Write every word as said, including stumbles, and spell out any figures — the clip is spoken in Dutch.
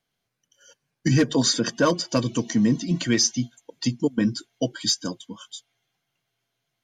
U hebt ons verteld dat het document in kwestie op dit moment opgesteld wordt.